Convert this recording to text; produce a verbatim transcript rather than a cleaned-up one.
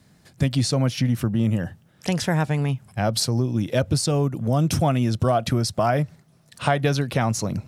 Thank you so much, Judy, for being here. Thanks for having me. Absolutely. Episode one twenty is brought to us by High Desert Counseling.